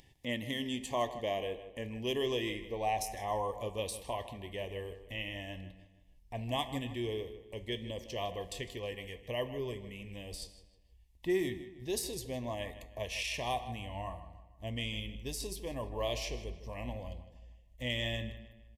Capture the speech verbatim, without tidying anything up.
and hearing you talk about it, and literally the last hour of us talking together, and I'm not going to do a, a good enough job articulating it, but I really mean this. Dude, this has been like a shot in the arm. I mean, this has been a rush of adrenaline, and